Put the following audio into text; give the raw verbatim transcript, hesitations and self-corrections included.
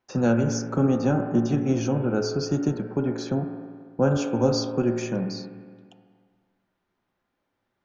Scénariste, comédien et dirigeant de la société de production Warner Bros Productions.